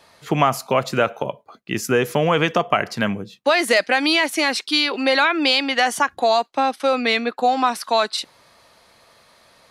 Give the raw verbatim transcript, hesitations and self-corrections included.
o mascote da Copa. Que isso daí foi um evento à parte, né, Moody? Pois é, pra mim, assim, acho que o melhor meme dessa Copa foi o meme com o mascote